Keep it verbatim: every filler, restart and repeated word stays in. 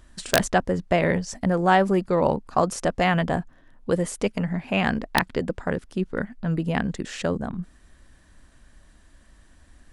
dressed up as bears, and a lively girl called Stepanida, with a stick in her hand, acted the part of keeper and began to show them.